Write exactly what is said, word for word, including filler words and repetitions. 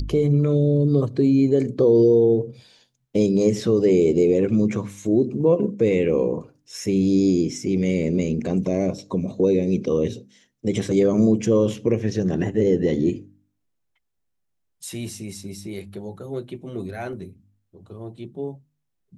que no, no estoy del todo en eso de, de ver mucho fútbol, pero sí, sí me, me encanta cómo juegan y todo eso. De hecho, se llevan muchos profesionales de, de allí. Sí, sí, sí, sí, es que Boca es un equipo muy grande. Boca es un equipo